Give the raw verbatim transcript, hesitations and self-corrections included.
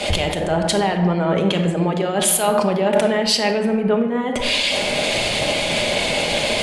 keltett a családban, a, inkább ez a magyar szak, magyar tanárság az, ami dominált.